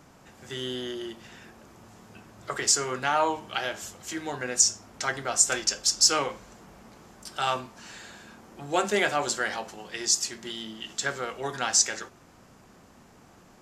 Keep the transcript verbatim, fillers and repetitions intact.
The okay, so now I have a few more minutes talking about study tips. So, um, one thing I thought was very helpful is to be to have an organized schedule.